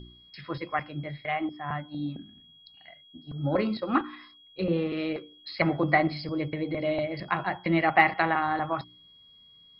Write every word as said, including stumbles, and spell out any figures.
ci fosse qualche interferenza di, eh, di rumori, insomma, e siamo contenti se volete vedere, a, a tenere aperta la, la vostra